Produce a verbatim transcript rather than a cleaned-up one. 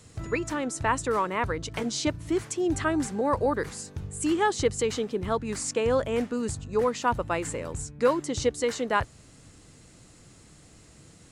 three times faster on average, and ship fifteen times more orders. See how ShipStation can help you scale and boost your Shopify sales. Go to ShipStation dot com